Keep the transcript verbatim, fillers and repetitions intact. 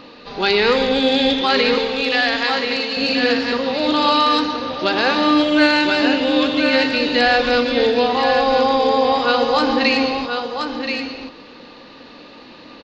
وينقلب إلى أهله مسرورا وأما من أوتي كتابه وراء ظهره